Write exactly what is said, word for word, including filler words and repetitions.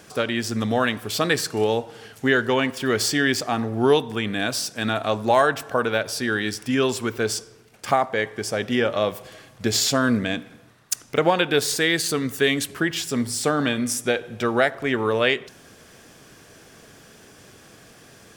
Studies in the morning for Sunday school, we are going through a series on worldliness, and a, a large part of that series deals with this topic, this idea of discernment. But I wanted to say some things, preach some sermons that directly relate.